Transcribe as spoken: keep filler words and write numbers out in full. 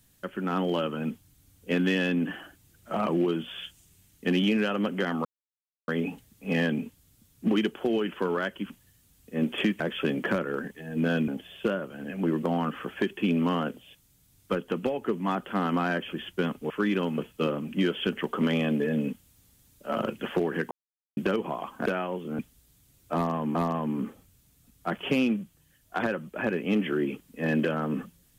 after nine eleven, and then uh, was in a unit out of Montgomery, and we deployed for Iraqi in two, actually in Qatar, and then in seven, and we were gone for fifteen months. But the bulk of my time I actually spent with Freedom with the um, U S Central Command in uh, the Fort Hick Doha. two thousand, um, um, I came. I had a I had an injury, and um,